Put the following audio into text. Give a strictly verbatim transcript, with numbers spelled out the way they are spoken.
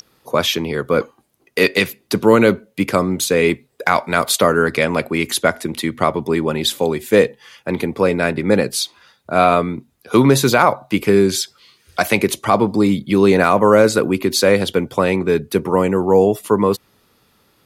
question here, but if De Bruyne becomes a out and out starter again, like we expect him to probably when he's fully fit and can play ninety minutes, um, who misses out? Because I think it's probably Julian Alvarez that we could say has been playing the De Bruyne role for most.